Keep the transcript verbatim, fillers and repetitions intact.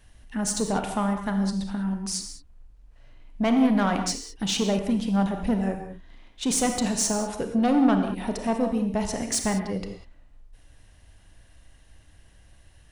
as to that five thousand pounds. Many a night, as she lay thinking on her pillow, she said to herself that no money had ever been better expended.